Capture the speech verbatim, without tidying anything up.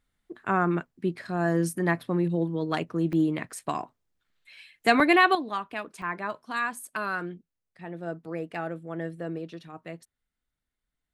um, because the next one we hold will likely be next fall. Then we're going to have a lockout tagout class, um, kind of a breakout of one of the major topics.